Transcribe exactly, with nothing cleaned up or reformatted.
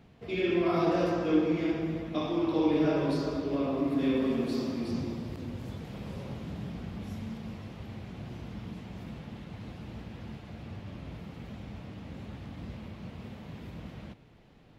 إلى المعاهدات الدولية. أقول قولي هذا واستغفر الله العظيم فيغفر لي ولكم.